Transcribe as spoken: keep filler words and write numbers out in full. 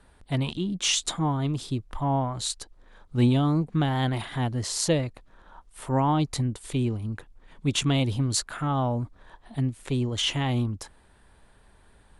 and each time he passed, the young man had a sick, frightened feeling, which made him scowl and feel ashamed.